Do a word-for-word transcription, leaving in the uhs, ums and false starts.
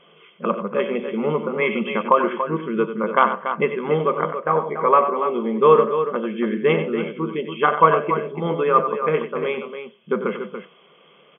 Ela protege nesse mundo também, a gente acolhe os frutos da tzedakah. Nesse mundo a capital fica lá para o mundo vindouro, mas os dividendos, os frutos a gente já colhe aqui nesse mundo e ela protege também de outras coisas.